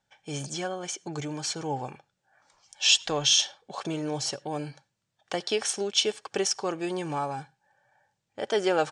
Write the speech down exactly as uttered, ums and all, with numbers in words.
и сделалось угрюмо суровым. «Что ж», — ухмыльнулся он, — «таких случаев к прискорбию немало. Это дело